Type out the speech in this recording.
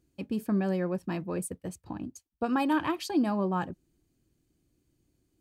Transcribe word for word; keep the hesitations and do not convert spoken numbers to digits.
might be familiar with my voice at this point, but might not actually know a lot of